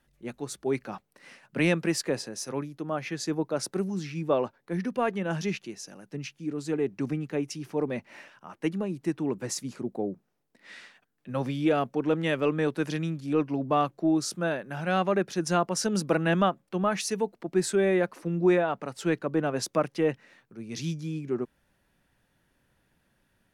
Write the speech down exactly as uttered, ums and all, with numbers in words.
jako spojka. Brian Priske se s rolí Tomáše Sivoka zprvu zžíval, každopádně na hřišti se letenští rozjeli do vynikající formy a teď mají titul ve svých rukou. Nový a podle mě velmi otevřený díl Dloubáku jsme nahrávali před zápasem s Brnem a Tomáš Sivok popisuje, jak funguje a pracuje kabina ve Spartě, kdo ji řídí, kdo do...